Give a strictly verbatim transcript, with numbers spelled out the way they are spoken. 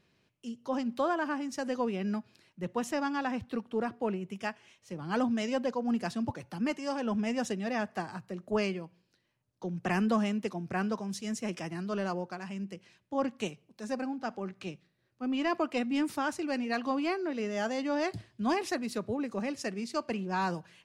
y cogen todas las agencias de gobierno, después se van a las estructuras políticas, se van a los medios de comunicación, porque están metidos en los medios, señores, hasta, hasta el cuello, comprando gente, comprando conciencias y callándole la boca a la gente. ¿Por qué? Usted se pregunta ¿por qué? Pues mira, porque es bien fácil venir al gobierno y la idea de ellos es, no es el servicio público, es el servicio privado.